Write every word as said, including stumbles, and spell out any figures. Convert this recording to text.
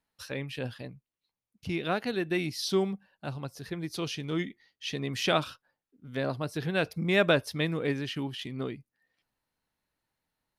בחיים שלכם. כי רק על ידי יישום אנחנו מצליחים ליצור שינוי שנמשך, ואנחנו מצליחים להטמיע בעצמנו איזשהו שינוי.